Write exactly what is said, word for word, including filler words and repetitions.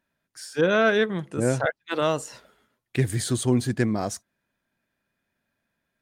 Ja, eben, das ist Ja. halt immer das. Ja, wieso sollen sie den Mas